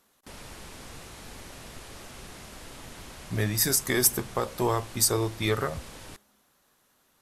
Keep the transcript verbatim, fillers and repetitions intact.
¿Me dices que este pato ha pisado tierra?